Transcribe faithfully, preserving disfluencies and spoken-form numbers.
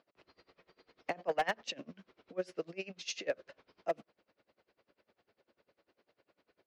Appalachian was the lead ship of